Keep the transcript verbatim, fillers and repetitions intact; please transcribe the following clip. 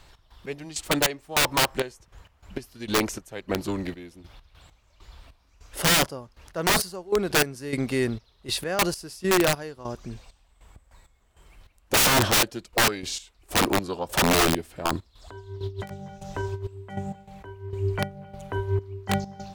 Wenn du nicht von deinem Vorhaben ablässt, bist du die längste Zeit mein Sohn gewesen. Vater, dann muss es auch ohne deinen Segen gehen. Ich werde Cecilia heiraten. Dann haltet euch von unserer Familie fern.